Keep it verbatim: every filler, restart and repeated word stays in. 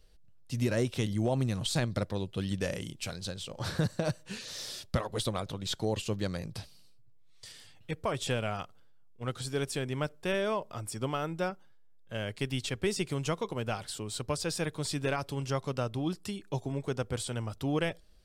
ti direi che gli uomini hanno sempre prodotto gli dei, cioè nel senso però questo è un altro discorso ovviamente. E poi c'era una considerazione di Matteo, anzi domanda, eh, che dice: pensi che un gioco come Dark Souls possa essere considerato un gioco da adulti o comunque da persone mature?